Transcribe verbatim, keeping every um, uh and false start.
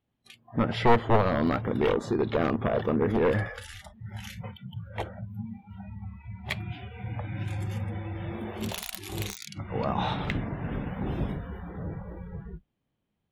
I'm not sure for I'm not going to be able to see the downpipe under here. Oh well.